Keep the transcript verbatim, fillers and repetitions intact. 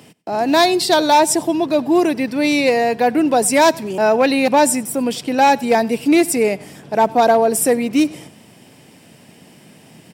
نه انشاءالله چې خو موږ ګورو د دوی ګډون به زیات وي ولې بعضې څه مشکلات یا اندېښنې چې راپارول سوي دي